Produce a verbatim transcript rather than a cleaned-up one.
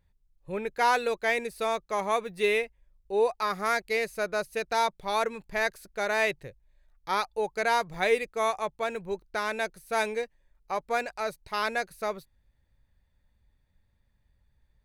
हुनका लोकनिसँ कहब जे ओ अहाँकेँ सदस्यता फॉर्म फैक्स करथि आ ओकरा भरि कऽ अपन भुगतानक सङ्ग अपन स्थानक सबटा जानकारी दऽ देथि।